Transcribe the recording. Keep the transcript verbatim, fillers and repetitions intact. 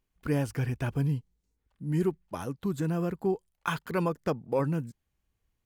प्रयास गरे तापनि मेरो पाल्तु जनावरको आक्रामकता बढ्न